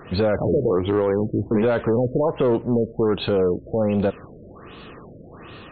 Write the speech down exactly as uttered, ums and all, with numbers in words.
Exactly. I thought that was really interesting. Exactly. And I could also make sure to claim that